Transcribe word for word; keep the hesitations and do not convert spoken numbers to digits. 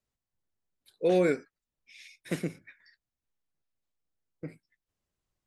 Obvio.